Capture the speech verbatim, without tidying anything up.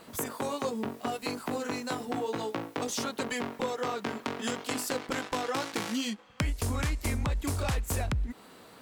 психологу, а він хворий на голову. А що тобі порадив? Якісь препарати? Ні. Пить, курить і матюкаться.